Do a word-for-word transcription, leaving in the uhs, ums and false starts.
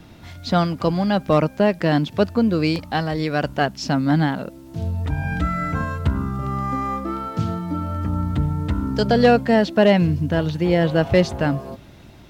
Són com una porta que ens pot conduir a la llibertat setmanal. Tot allò que esperem dels dies de festa.